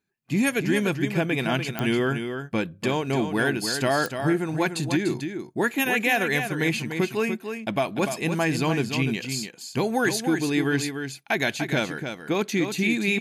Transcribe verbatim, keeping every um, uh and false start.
Do you have a, Do dream, have a dream of becoming, of becoming an, entrepreneur, an entrepreneur, but don't know don't where, know to, where start, to start or even, or what, even to what to do? Where can where I gather, can I gather information, information quickly, quickly about what's, about in, what's my in my zone of genius? Genius? Don't worry, don't School, worry, Believers. Believers. I got you, I got covered. you covered. Go to T U E